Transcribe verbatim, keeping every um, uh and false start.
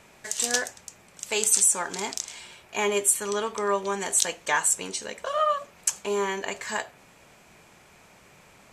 face assortment, and it's the little girl one that's like gasping. She's like, oh, and I cut